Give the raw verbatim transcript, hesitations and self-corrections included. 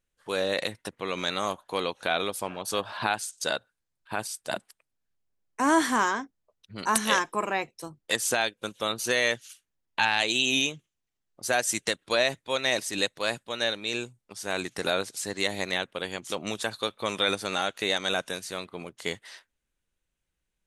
puede este, por lo menos colocar los famosos hashtag, hashtag. Ajá, Ujú, eh, ajá, correcto. exacto, entonces ahí, o sea, si te puedes poner, si le puedes poner mil, o sea, literal sería genial, por ejemplo, muchas cosas con relacionadas que llamen la atención, como que